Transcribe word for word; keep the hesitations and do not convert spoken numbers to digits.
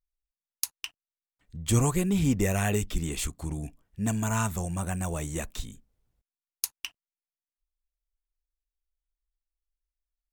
Njoroge nĩ hĩndĩ ararĩkirie cukuru na marathomaga na Waiyaki.